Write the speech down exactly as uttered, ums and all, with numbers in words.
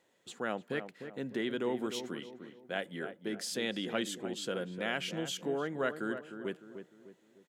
round pick, and David Overstreet. That year, Big Sandy High School set a national scoring record with